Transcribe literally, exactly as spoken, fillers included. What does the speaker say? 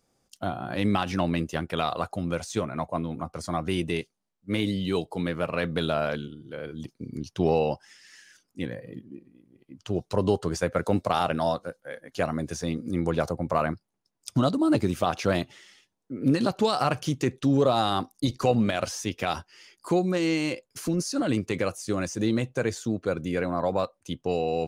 Uh, e immagino aumenti anche la, la conversione, no? Quando una persona vede meglio come verrebbe la, il, il, il tuo il, il tuo prodotto che stai per comprare, no? Eh, chiaramente sei invogliato a comprare. Una domanda che ti faccio è: nella tua architettura e-commercica, come funziona l'integrazione? Se devi mettere su, per dire, una roba tipo